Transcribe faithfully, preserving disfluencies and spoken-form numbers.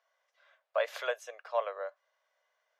by floods and cholera.